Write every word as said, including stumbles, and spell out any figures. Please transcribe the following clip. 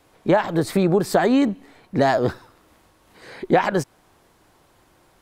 يحدث في بورسعيد لا يحدث